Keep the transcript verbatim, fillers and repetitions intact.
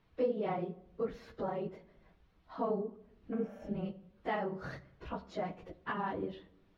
Beiau, wrthblaid, how, nwythni, dewch, project, aur.